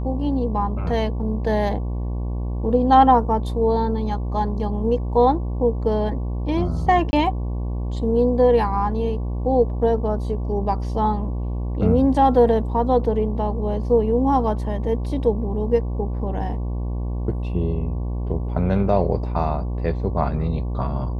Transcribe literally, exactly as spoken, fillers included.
외국인이 많대. 근데 우리나라가 좋아하는 약간 영미권 혹은 일 세계 주민들이 아니고 그래가지고 막상 응. 이민자들을 받아들인다고 해서 융화가 잘 될지도 모르겠고 그래. 그치. 또 받는다고 다 대수가 아니니까.